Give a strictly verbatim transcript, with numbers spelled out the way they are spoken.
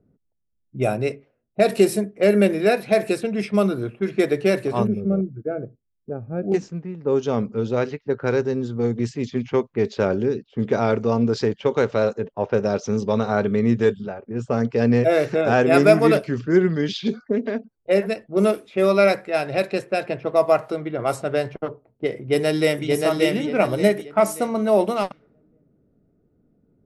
Yani herkesin Ermeniler herkesin düşmanıdır. Türkiye'deki herkesin Anladım. düşmanıdır. Yani Ya bu herkesin değil de hocam özellikle Karadeniz bölgesi için çok geçerli. Çünkü Erdoğan da şey çok affe- affedersiniz bana Ermeni dediler diye sanki hani evet, evet. Yani ben Ermeni bir bunu küfürmüş. Erme- bunu şey olarak yani herkes derken çok abarttığımı biliyorum. Aslında ben çok ge- genelleyen bir insan değilimdir ama ne kastımın ne olduğunu